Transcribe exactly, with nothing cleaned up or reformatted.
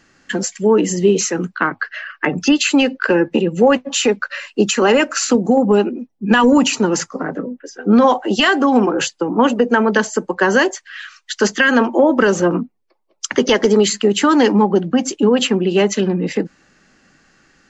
большинство известен как античник, переводчик и человек сугубо научного склада образа. Но я думаю, что, может быть, нам удастся показать, что странным образом такие академические ученые могут быть и очень влиятельными фигурами.